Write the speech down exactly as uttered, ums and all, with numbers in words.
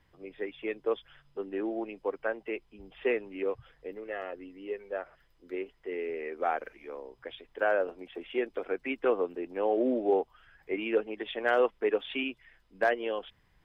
mil seiscientos, donde hubo un importante incendio en una vivienda de este barrio, calle Estrada dos mil seiscientos, repito, donde no hubo heridos ni lesionados, pero sí daños